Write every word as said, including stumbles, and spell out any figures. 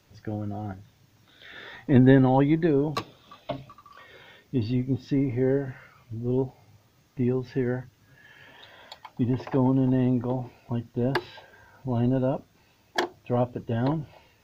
is going on. And then all you do is, you can see here, little deals here. You just go in an angle like this, line it up, drop it down,